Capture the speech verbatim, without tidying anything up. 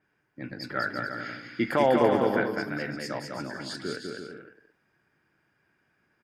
in his garden. He called over the fifth and made himself understood.